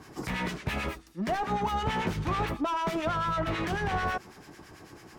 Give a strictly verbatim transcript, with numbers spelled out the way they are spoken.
Never wanna put my arm in the line.